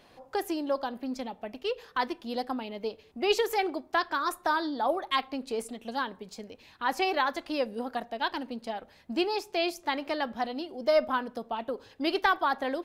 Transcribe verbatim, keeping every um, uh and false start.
ఒక్క సీన్లో కనిపించినప్పటికీ అది కీలకమైనదే. బిషుసేన్ గుప్తా కాస్త లౌడ్ యాక్టింగ్ చేసినట్లుగా అనిపించింది. అజయ్ రాజకీయ వ్యూహకర్తగా కనిపించారు. దినేష్ తేజ్, తనికెళ్ల భరణి, ఉదయ్ భానుతో పాటు మిగతా పాత్రలు